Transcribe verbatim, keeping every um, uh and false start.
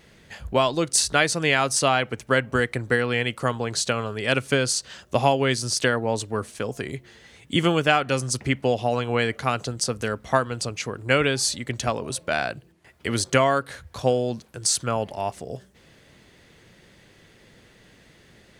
While it looked nice on the outside with red brick and barely any crumbling stone on the edifice, the hallways and stairwells were filthy. Even without dozens of people hauling away the contents of their apartments on short notice, you can tell it was bad. It was dark, cold, and smelled awful.